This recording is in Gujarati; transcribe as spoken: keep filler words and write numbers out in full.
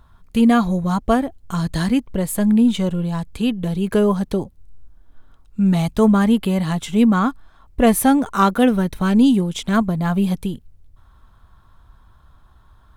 તેના હોવા પર આધારિત પ્રસંગની જરૂરિયાતથી ડરી ગયો હતો. મેં તો મારી ગેરહાજરીમાં પ્રસંગ આગળ વધવાની યોજના બનાવી હતી.